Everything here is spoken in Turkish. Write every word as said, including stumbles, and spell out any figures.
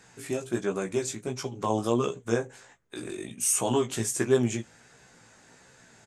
fiyat veriyorlar. Gerçekten çok dalgalı ve e, sonu kestirilemeyecek